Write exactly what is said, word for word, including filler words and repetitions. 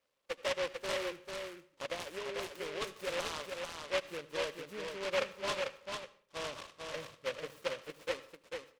The double thing, thing about you, what you, what you love, what you enjoy, continue to it, love it, uh, uh,